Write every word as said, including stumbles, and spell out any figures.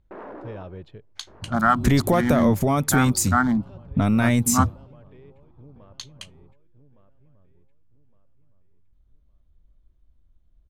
Three quarter of one twenty na ninety.